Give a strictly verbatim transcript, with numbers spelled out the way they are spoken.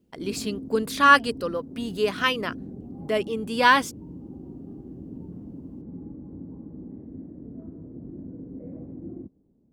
ꯂꯤꯁꯤꯡ ꯀꯨꯟꯊ꯭ꯔꯥꯒꯤ ꯇꯣꯂꯣꯞ ꯄꯤꯒꯦ ꯍꯥꯏꯅ ꯗ ꯏꯟꯗꯤꯌꯥ